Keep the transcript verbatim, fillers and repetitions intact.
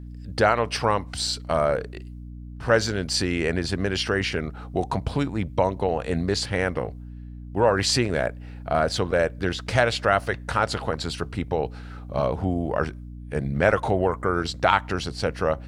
Donald Trump's uh, presidency and his administration will completely bungle and mishandle. We're already seeing that, uh, so that there's catastrophic consequences for people uh, who are and medical workers, doctors, et cetera,